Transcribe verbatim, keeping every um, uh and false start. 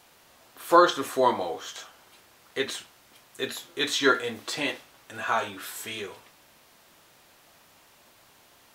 first and foremost, it's it's it's your intent and how you feel.